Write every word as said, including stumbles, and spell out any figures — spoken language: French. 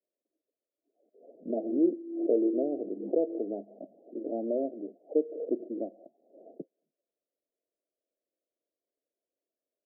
Mariée, elle est mère de quatre enfants, grand-mère de sept petits-enfants.